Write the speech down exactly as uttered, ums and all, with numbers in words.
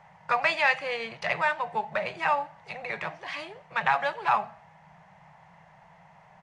Còn bây giờ thì trải qua một cuộc bể dâu, những điều trông thấy mà đau đớn lòng.